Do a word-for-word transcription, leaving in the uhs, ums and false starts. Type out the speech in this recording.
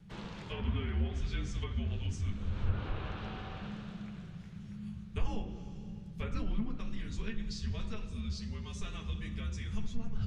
大部队往四千四分过好多次。然后，反正我就问当地人说：“哎，你们喜欢这样子的行为吗？塞纳河变干净。”他们说他们很